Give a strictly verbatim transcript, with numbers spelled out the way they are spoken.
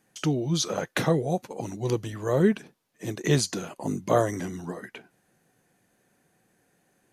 Stores are Co-op on Willoughby Road and Asda on Burringham Road.